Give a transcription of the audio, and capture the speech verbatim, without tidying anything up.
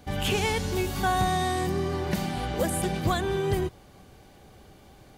คิดไม่ฝันว่าสักวัน